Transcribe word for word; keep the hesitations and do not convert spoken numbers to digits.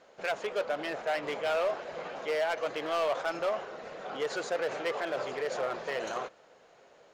El tráfico también está indicado que ha continuado bajando y eso se refleja en los ingresos de Antel, ¿no?